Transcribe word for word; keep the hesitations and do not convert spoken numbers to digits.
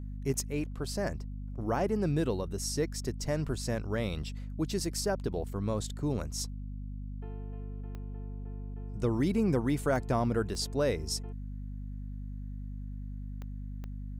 It's eight percent, right in the middle of the six to ten percent range, which is acceptable for most coolants. The reading the refractometer displays